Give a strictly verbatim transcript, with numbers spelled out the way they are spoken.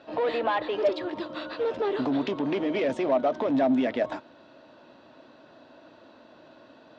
गोली मार दी गई। छोड़ दो, मत मारो। गुमुटी पुंडी में भी ऐसी वारदात को अंजाम दिया गया था।